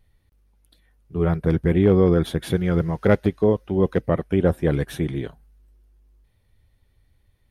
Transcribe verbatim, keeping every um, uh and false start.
Durante el período del Sexenio Democrático tuvo que partir hacia el exilio.